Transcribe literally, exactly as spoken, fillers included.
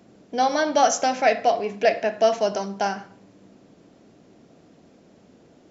Norman bought Stir Fried Pork with Black Pepper for Donta